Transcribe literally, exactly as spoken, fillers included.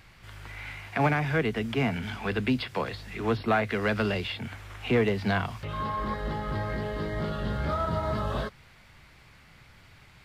And when I heard it again with the Beach Boys, it was like a revelation. Here it is now.